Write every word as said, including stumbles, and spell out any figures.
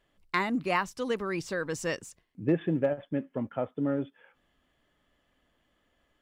and gas delivery services. This investment from customers